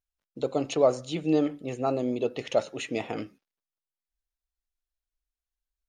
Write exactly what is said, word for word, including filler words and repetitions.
dokończyła z dziwnym, nieznanym mi dotychczas uśmiechem.